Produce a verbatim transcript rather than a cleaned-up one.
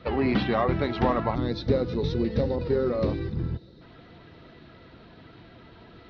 At least, you know, everything's running behind schedule, so we come up here to